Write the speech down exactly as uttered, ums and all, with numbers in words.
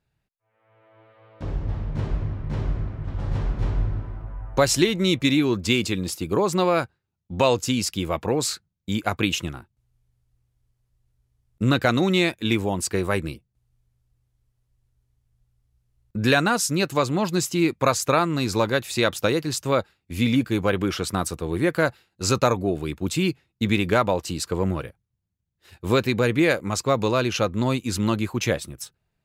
Последний период деятельности Грозного — Балтийский вопрос и опричнина. Накануне Ливонской войны. Для нас нет возможности пространно излагать все обстоятельства великой борьбы шестнадцатого века за торговые пути и берега Балтийского моря. В этой борьбе Москва была лишь одной из многих участниц.